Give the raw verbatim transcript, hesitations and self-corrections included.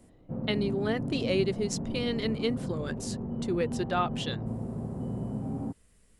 and he lent the aid of his pen and influence to its adoption.